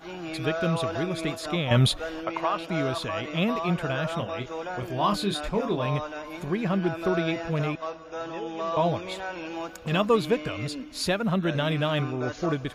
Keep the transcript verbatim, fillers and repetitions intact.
to victims of real estate scams across the U S A and internationally, with losses totaling three hundred thirty-eight point eight million dollars. And of those victims, seven hundred ninety-nine were reported between